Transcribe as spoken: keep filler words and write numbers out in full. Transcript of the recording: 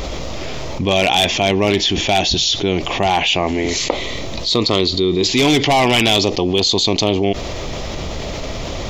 But if I run it too fast, it's just gonna crash on me. Sometimes do this. The only problem right now is that the whistle sometimes won't.